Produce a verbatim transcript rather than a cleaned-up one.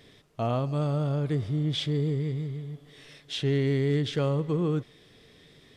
আমার হিসেব শেষ অবধি